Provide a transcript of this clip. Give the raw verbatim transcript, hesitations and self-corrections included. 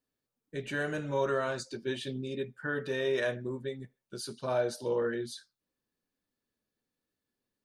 A German motorized division needed per day and moving the supplies lorries.